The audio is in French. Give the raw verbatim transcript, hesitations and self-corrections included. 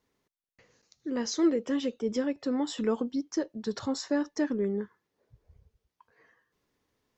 La sonde est injectée directement sur l'orbite de transfert Terre-Lune.